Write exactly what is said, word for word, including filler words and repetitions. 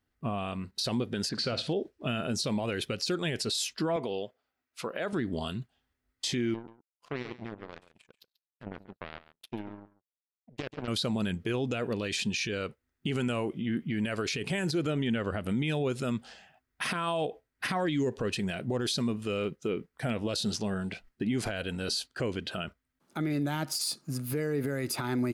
Um, some have been successful uh, and some others, but certainly it's a struggle for everyone to create new relationships, to get to know someone and build that relationship, even though you you never shake hands with them, you never have a meal with them. How how are you approaching that? What are some of the the kind of lessons learned that you've had in this COVID time? I mean, that's very, very timely